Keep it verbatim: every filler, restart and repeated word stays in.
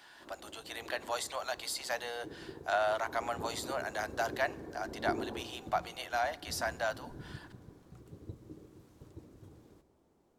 Pak Tuju kirimkan voice note lah, Kes ada uh, rakaman voice note anda hantarkan, uh, tidak melebihi empat minit lah eh, kisah anda tu.